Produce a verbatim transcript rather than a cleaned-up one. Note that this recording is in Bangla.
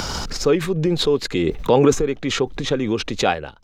সৈফুদ্দিন সোজকে কংগ্রেসের একটি শক্তিশালী গোষ্ঠী চায় না।